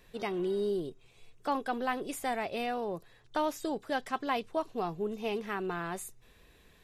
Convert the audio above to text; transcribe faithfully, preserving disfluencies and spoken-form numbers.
ดังนี้กองกำลังอิสราเอลต่อสู้เพื่อขับไล่พวกหัวหุ้นแฮงฮามาส